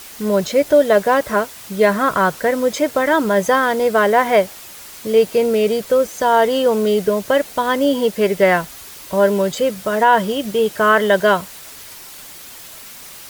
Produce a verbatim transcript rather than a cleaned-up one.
मुझे तो लगा था यहाँ आकर मुझे बड़ा मज़ा आने वाला है, लेकिन मेरी तो सारी उम्मीदों पर पानी ही फिर गया और मुझे बड़ा ही बेकार लगा।